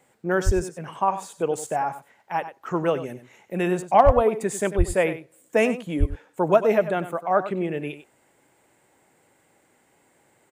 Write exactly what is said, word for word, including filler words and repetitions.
nurses, and hospital staff at Carilion. And it is our way to simply say thank you for what they have done for our community